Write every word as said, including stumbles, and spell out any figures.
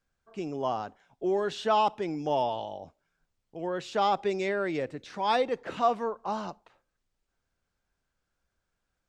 parking lot or a shopping mall or a shopping area to try to cover up